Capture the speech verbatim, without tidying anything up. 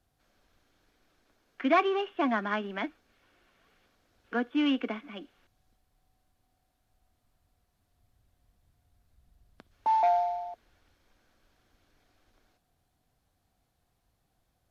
下り列車が参ります。ご注意ください。